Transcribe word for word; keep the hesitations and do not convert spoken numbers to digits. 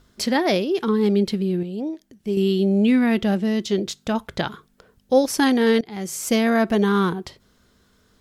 Today I am interviewing the neurodivergent doctor, also known as Sarah Bernard.